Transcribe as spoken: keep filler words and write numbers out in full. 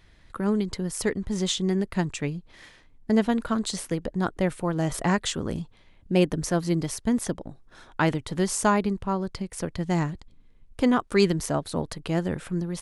grown into a certain position in the country, and have unconsciously, but not therefore less actually, made themselves indispensable, either to this side in politics or to that, cannot free themselves altogether from the